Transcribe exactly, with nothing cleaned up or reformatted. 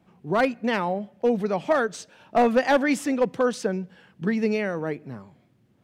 right now over the hearts of every single person breathing air right now.